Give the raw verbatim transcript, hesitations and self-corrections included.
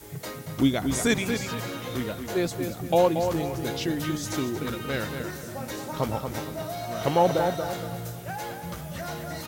We got, we got cities, cities, we got this, we got all these all things that you're used to in America. Come on, come on, come on back.